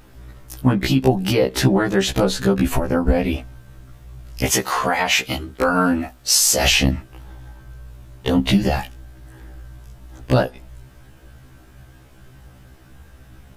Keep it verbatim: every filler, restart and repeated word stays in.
when people get to where they're supposed to go before they're ready. It's a crash and burn session. Don't do that. But